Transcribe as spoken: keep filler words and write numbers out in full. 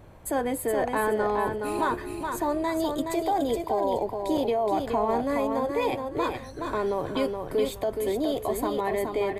そうです。あのまあそんなに一度にこう大きい量は買わないので、まああのリュック一つに収まる程